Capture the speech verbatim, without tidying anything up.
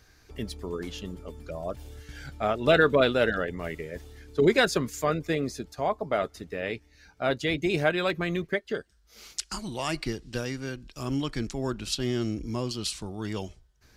inspiration of God, uh, letter by letter, I might add. So we got some fun things to talk about today. Uh, J D, how do you like my new picture? I like it, David. I'm looking forward to seeing Moses for real.